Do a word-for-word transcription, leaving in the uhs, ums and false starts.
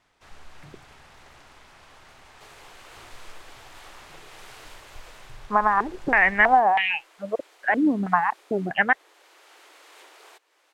ما انا عارفه ان انا. بص، ايوه، ما انا عارفه، ما انا